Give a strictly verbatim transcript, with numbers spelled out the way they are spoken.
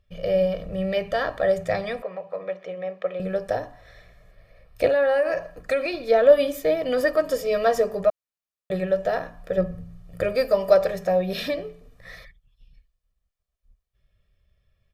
eh, mi meta para este año, como convertirme en políglota. Que la verdad, creo que ya lo hice. No sé cuántos idiomas se ocupa políglota, pero creo que con cuatro está bien.